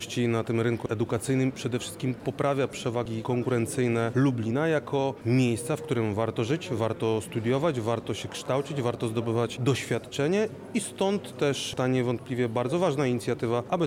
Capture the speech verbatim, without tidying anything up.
na tym rynku edukacyjnym przede wszystkim poprawia przewagi konkurencyjne Lublina jako miejsca, w którym warto żyć, warto studiować, warto się kształcić, warto zdobywać doświadczenie i stąd też ta niewątpliwie bardzo ważna inicjatywa, aby